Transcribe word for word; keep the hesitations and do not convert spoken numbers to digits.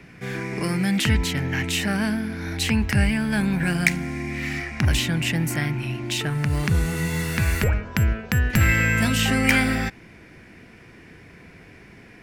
我们之间拉扯，进退冷热，好像全在你掌握。当树叶